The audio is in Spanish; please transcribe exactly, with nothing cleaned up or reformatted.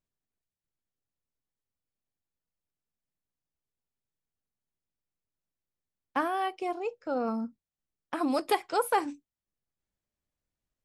Ah, qué rico. Ah, muchas cosas.